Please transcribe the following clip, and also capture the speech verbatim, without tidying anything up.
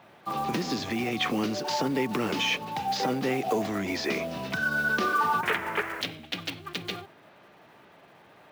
This is V H one's Sunday Brunch. Sunday over easy.